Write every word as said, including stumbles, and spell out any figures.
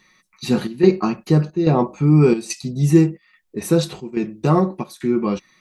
j'arrivais à capter un peu, heu, ce qu'il disait et ça, je trouvais dingue parce que, bah